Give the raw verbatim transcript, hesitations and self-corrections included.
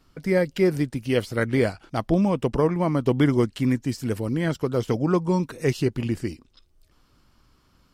και Δυτική Αυστραλία. Να πούμε ότι το πρόβλημα με τον πύργο κινητής τηλεφωνίας κοντά στο Wollongong έχει επιλυθεί.